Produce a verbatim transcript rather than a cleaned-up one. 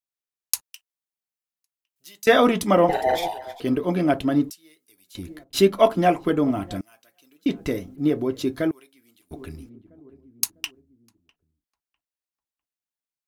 Ji te orit marom tich kendo onge ng'at manitie e wi chik. Chik ok nyal kwedo ng'ata ng'ata kendo ji te ni e bwo chik kaluwore gi winjruokni.